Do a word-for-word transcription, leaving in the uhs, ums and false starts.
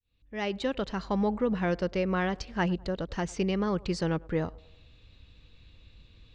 ৰাজ্য তথা সমগ্ৰ ভাৰততে মাৰাঠী সাহিত্য তথা চিনেমা অতি জনপ্ৰিয়।